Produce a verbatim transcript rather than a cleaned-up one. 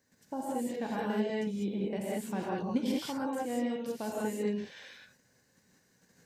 nutzbar sind für alle, die im ersten Fall nicht kommerziell nutzbar sind.